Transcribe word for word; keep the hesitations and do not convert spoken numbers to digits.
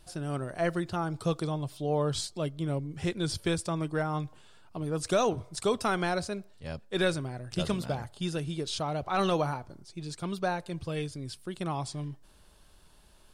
an owner, every time Cook is on the floor, like, you know, hitting his fist on the ground, I'm like, let's go. It's go time, Madison. Yep. It doesn't matter. Doesn't he comes matter. back. He's like, he gets shot up. I don't know what happens. He just comes back and plays, and he's freaking awesome.